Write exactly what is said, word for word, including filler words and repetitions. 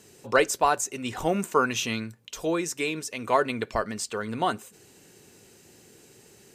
Bright spots in the home furnishing, toys, games, and gardening departments during the month.